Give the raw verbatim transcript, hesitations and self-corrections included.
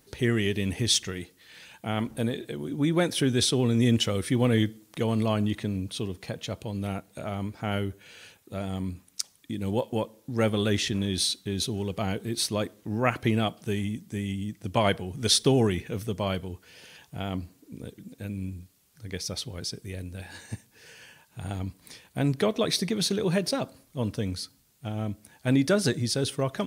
period in history. Um, and it, it, we went through this all in the intro. If you want to go online, you can sort of catch up on that, um, how, um, you know, what, what Revelation is is all about. It's like wrapping up the, the, the Bible, the story of the Bible. Um, and I guess that's why it's at the end there. um, and God likes to give us a little heads up on things. Um, and he does it, he says, for our comfort.